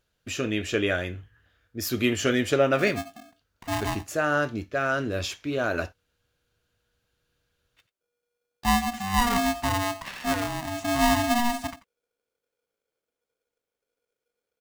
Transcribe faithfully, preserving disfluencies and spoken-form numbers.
שונים של יין, מסוגים שונים של ענבים, וכיצד ניתן להשפיע על הטעם.